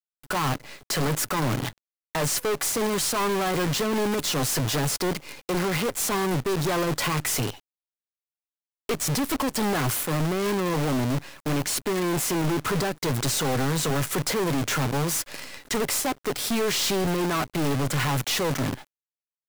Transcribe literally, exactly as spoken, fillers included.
got till it's gone. As folk singer-songwriter Joni Mitchell suggested in her hit song Big Yellow Taxi. It's difficult enough for a man or a woman when experiencing reproductive disorders or fertility troubles to accept that he or she may not be able to have children.